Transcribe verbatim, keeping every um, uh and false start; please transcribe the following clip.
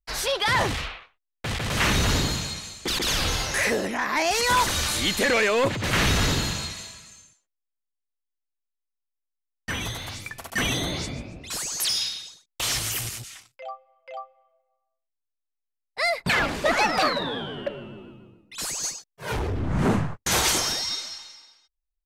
食らえよ。見てろよ。